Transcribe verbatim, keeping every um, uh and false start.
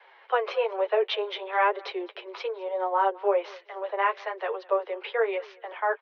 Fontaine, without changing her attitude, continued in a loud voice, and with an accent that was both imperious and heart.